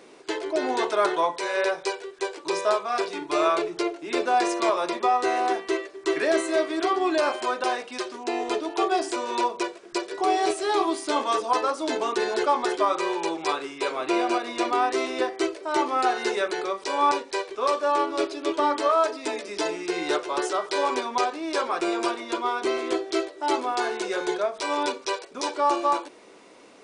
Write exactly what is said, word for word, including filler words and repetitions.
como outra qualquer. Gostava de baile e da escola de balé. Cresceu, virou mulher, foi daí que tudo começou. Conheceu os sambas, rodas, zumbando e nunca mais parou. Maria, Maria, Maria, Maria, a Maria microfone. Toda noite no pagode, de dia passa fome. Oh, Maria, Maria, Maria, Maria, a Maria microfone. Do cavaco